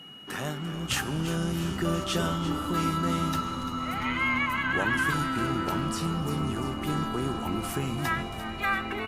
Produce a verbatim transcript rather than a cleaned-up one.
弹出了一个张惠妹，王菲并忘记温柔变回王菲。